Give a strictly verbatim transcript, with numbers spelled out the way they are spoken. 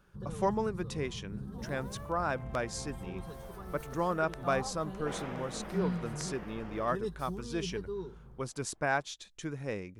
A formal invitation, transcribed by Sidney, but drawn up by some person more skilled than Sidney in the art of composition, was dispatched to The Hague.